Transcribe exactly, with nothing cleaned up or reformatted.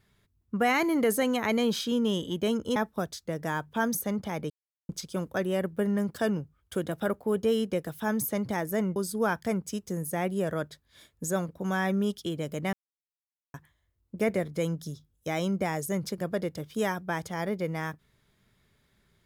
Bayanin da zan yi a nan shi ne idan ina airport daga Farm Center da ke cikin ƙwaryar birnin Kano, to da farko dai daga Farm Center zan zuwa kan titin Zaria Road, zan kuma miƙe daga nan Gadar Dangi, yayin da zan ci gaba da tafiya ba tare da na